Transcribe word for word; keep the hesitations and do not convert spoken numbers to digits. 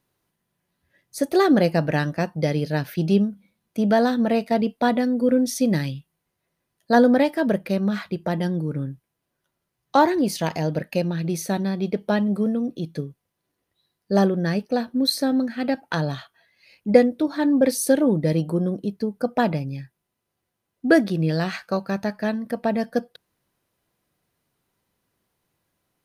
Setelah mereka berangkat dari Rafidim, tibalah mereka di padang gurun Sinai. Lalu mereka berkemah di padang gurun. Orang Israel berkemah di sana di depan gunung itu. Lalu naiklah Musa menghadap Allah, dan Tuhan berseru dari gunung itu kepadanya. Beginilah kau katakan kepada ketua